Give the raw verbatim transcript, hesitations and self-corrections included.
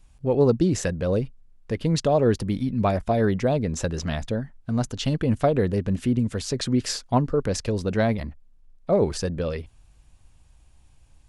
"What will it be?" said Billy. "The king's daughter is to be eaten by a fiery dragon," said his master, "unless the champion fighter they've been feeding for six weeks on purpose kills the dragon." "Oh," said Billy.